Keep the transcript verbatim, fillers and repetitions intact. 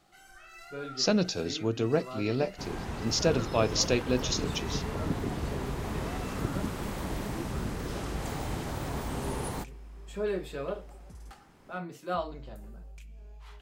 Senators were directly elected instead of by the state legislatures. Şöyle bir şey var. Ben bir silah aldım kendime.